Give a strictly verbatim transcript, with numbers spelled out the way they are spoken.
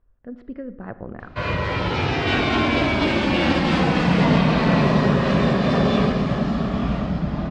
Don't speak of the Bible now.